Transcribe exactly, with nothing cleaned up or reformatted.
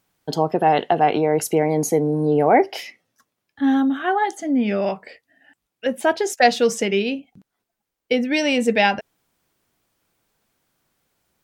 Talk about, about your experience in New York. Um, highlights in New York. It's such a special city. It really is about